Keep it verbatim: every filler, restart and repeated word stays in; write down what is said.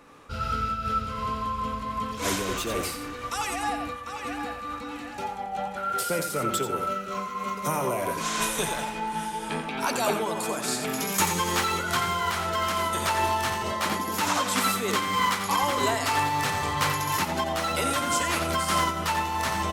Hey, yo, Jace. Oh, yeah. Oh, yeah. Say something to her. Holla at her. I got one question. How'd you feel all that in them jeans?